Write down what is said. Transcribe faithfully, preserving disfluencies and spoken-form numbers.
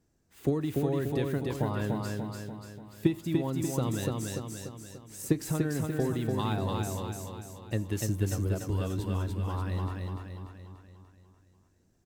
forty-four different climbs, fifty-one summits, six hundred forty miles, and this is the number that blows my mind.